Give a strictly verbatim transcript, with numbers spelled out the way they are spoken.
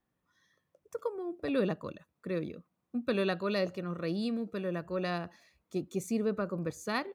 Esto es como un pelo de la cola, creo yo. Un pelo de la cola del que nos reímos, un pelo de la cola que, que sirve para conversar